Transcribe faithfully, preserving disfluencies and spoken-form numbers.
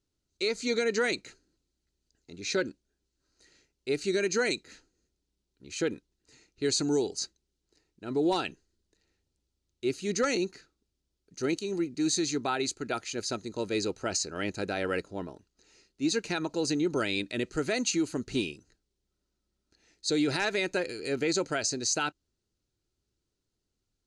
if you're going to drink, and you shouldn't, if you're going to drink, and you shouldn't, here's some rules. Number one, if you drink, drinking reduces your body's production of something called vasopressin or antidiuretic hormone. These are chemicals in your brain, and it prevents you from peeing. So you have anti vasopressin to stop